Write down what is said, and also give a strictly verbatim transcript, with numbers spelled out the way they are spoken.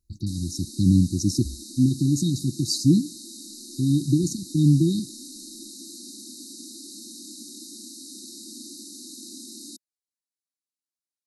Claro, exactamente. Es decir, la cabeza de las fotos sí, eh, de vez en cuando